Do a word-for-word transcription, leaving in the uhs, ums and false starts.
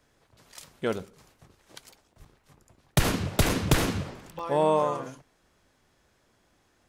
Gördüm. Aa.